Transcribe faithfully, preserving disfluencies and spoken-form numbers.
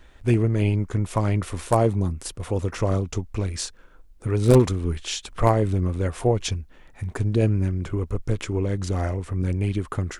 They remained confined for five months before the trial took place, the result of which deprived them of their fortune and condemned them to a perpetual exile from their native country.